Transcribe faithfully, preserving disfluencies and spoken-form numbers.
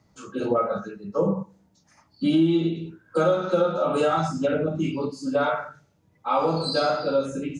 सुट्टी हुआ करते थे। तो कि करत करत अभ्यास जड़मती होत सुजात आवत जात रसरी